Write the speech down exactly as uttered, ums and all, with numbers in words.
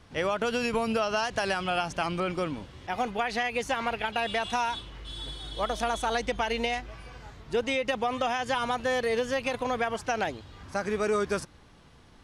এই অটো যদি বন্ধ হয়ে যায় তাহলে আমরা রাস্তা আন্দোলন করবো। এখন বয়স হয়ে গেছে, আমার গাঁটায় ব্যথা, অটো ছাড়া চালাইতে পারি না। যদি এটা বন্ধ হয়ে যায় আমাদের রেজেকের কোনো ব্যবস্থা নাই, চাকরি বাড়ি হইতেছে।